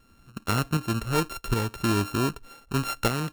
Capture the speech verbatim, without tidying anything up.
Arten sind Holzquerkurve und Steinkreuz.